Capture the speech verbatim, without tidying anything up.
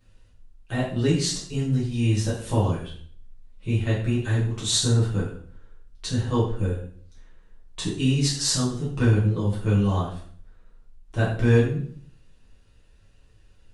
At least in the years that followed, he had been able to serve her, to help her, to ease some of the burden of her life. That burden